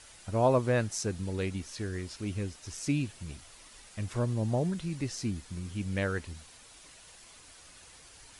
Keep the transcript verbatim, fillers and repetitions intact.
At all events, said Milady seriously, he has deceived me, and from the moment he deceived me, he merited